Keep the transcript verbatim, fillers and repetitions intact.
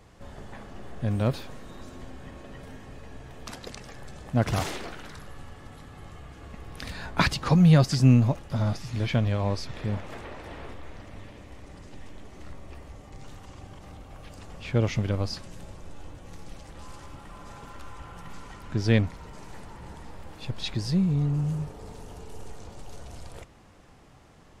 ändert. Na klar. Ach, die kommen hier aus diesen, ah, aus diesen Löchern hier raus. Okay. Ich höre doch schon wieder was. Gesehen. Ich hab dich gesehen.